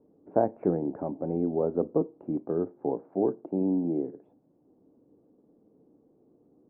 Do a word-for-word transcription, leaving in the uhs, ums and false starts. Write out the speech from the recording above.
manufacturing company was a bookkeeper for fourteen years.